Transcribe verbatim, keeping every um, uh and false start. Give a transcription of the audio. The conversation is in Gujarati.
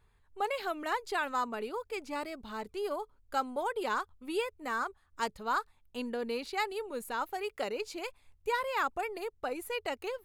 મને હમણાં જ જાણવા મળ્યું કે જ્યારે ભારતીયો કંબોડિયા, વિયેતનામ અથવા ઇન્ડોનેશિયાની મુસાફરી કરે છે ત્યારે આપણને પૈસે ટકે